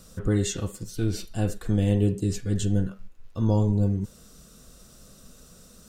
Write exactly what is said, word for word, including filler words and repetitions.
British officers have commanded this regiment, among them